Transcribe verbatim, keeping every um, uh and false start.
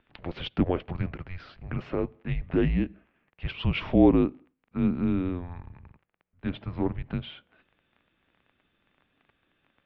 vocês estão mais por dentro disso. Engraçado, a ideia que as pessoas fora uh, uh, destas órbitas